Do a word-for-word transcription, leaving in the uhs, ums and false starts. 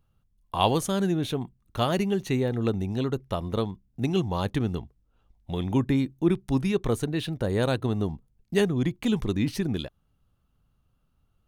അവസാന നിമിഷം കാര്യങ്ങൾ ചെയ്യാനുള്ള നിങ്ങളുടെ തന്ത്രം നിങ്ങൾ മാറ്റുമെന്നും, മുൻകൂട്ടി ഒരു പുതിയ പ്രസന്റേഷൻ തയ്യാറാക്കുമെന്നും ഞാൻ ഒരിക്കലും പ്രതീക്ഷിച്ചിരുന്നില്ല.